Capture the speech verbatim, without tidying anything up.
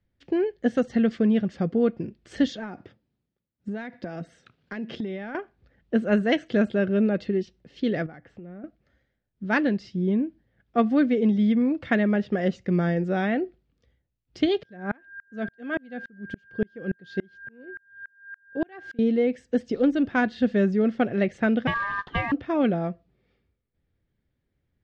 ist das Telefonieren verboten. Zisch ab. Sag das. Anne-Claire ist als Sechsklässlerin natürlich viel erwachsener. Valentin, obwohl wir ihn lieben, kann er manchmal echt gemein sein. Thekla sorgt immer wieder für gute Sprüche und Geschichten. Oder Felix ist die unsympathische Version von Alexandra und Paula.